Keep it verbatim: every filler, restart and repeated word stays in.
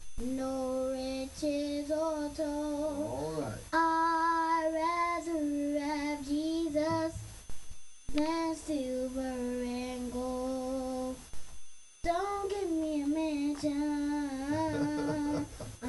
no riches or toil. All right. I'd rather have Jesus than silver and gold. Don't give me a mansion.